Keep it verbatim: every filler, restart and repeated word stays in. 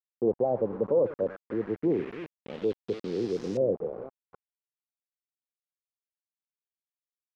to apply for the divorce, but he had refused. Now, this kissing you with the marriage.